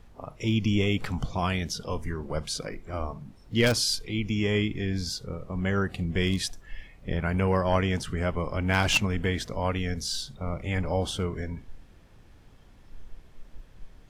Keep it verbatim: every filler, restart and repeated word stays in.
uh, A D A compliance of your website. Um, yes, A D A is uh, American-based, and I know our audience, we have a, a nationally based audience uh, and also an